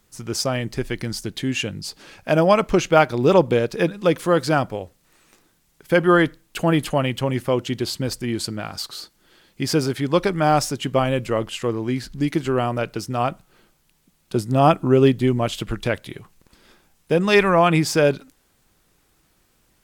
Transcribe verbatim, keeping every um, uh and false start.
to the scientific institutions. And I want to push back a little bit. And like, for example, February twenty twenty, Tony Fauci dismissed the use of masks. He says, if you look at masks that you buy in a drugstore, the le- leakage around that does not does not really do much to protect you. Then later on, he said,